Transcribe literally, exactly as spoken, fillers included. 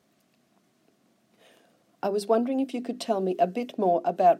I was wondering if you could tell me a bit more about